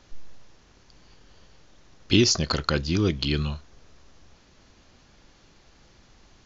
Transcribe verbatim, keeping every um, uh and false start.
песня крокодила гену